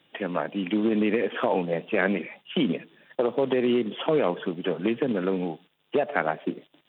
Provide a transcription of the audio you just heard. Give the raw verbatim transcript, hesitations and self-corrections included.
ထဲမှာဒီလူတွေနေတဲ့အဆောက်အုံတွေကျန်နေရှိနေအဲ့တော့ဟိုတယ်တွေဆောက်ရအောင်ဆိုပြီးတော့၄၂လုံးကိုရပ်ထားတာရှိတယ်